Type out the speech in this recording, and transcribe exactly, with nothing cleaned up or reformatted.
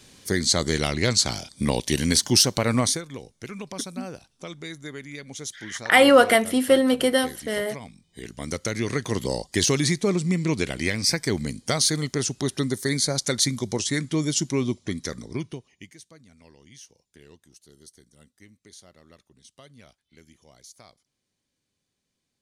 Defensa de la Alianza. No tienen excusa para no hacerlo, pero no pasa nada. Tal vez deberíamos expulsar... أيوة كان في فيلم كده في... El mandatario recordó que solicitó a los miembros de la alianza que aumentasen el presupuesto en defensa hasta el cinco por ciento de su Producto Interno Bruto y que España no lo hizo. Creo que ustedes tendrán que empezar a hablar con España, le dijo a Staff.